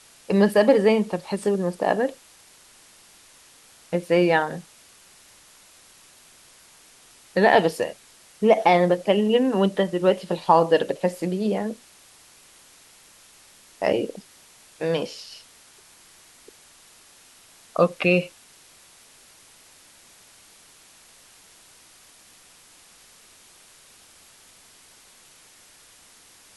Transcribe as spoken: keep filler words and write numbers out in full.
المستقبل ازاي؟ انت بتحس بالمستقبل ازاي يعني؟ لا بس، لا انا بتكلم وانت دلوقتي في الحاضر بتحس بيه يعني. ايوه. ماشي. اوكي.